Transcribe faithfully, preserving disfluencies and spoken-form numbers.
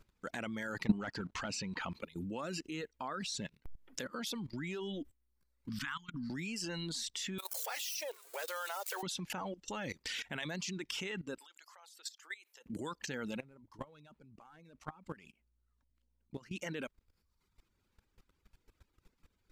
at American Record Pressing Company? Was it arson? There are some real valid reasons to question whether or not there was some foul play. And I mentioned the kid that lived across the street that worked there that ended up growing up and buying the property. Well, he ended up